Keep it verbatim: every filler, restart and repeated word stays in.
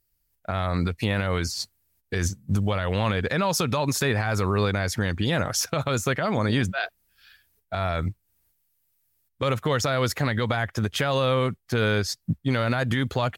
Um, the piano is is what I wanted. And also Dalton State has a really nice grand piano. So I was like, I want to use that. Um, but of course I always kind of go back to the cello to, you know, and I do pluck